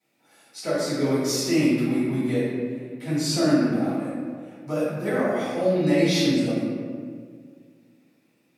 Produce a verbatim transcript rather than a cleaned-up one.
starts to go extinct, we, we get concerned about it. But there are whole nations of